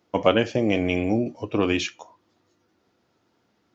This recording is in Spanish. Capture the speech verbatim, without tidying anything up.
No aparecen en ningún otro disco.